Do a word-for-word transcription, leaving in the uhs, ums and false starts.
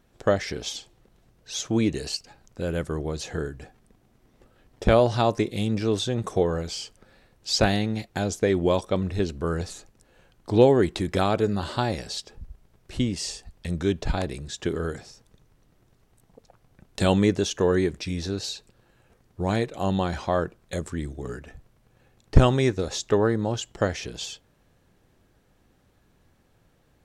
precious, sweetest that ever was heard. Tell how the angels in chorus sang as they welcomed his birth, "Glory to God in the highest, peace and good tidings to earth." Tell me the story of Jesus, write on my heart every word. Tell me the story most precious,